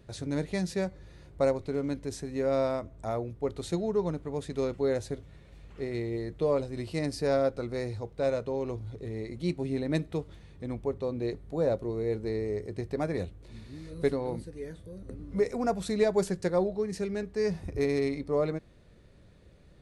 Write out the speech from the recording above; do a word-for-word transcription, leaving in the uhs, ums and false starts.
de emergencia para posteriormente ser llevada a un puerto seguro con el propósito de poder hacer eh, todas las diligencias, tal vez optar a todos los eh, equipos y elementos en un puerto donde pueda proveer de, de este material. Pero ¿no sería eso? Una posibilidad puede ser Chacabuco inicialmente eh, y probablemente